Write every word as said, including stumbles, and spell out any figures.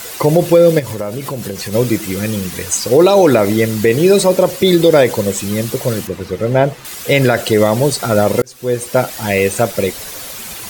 ¿Cómo puedo mejorar mi comprensión auditiva en inglés? Hola, hola, bienvenidos a otra píldora de conocimiento con el profesor Hernán, en la que vamos a dar respuesta a esa pregunta.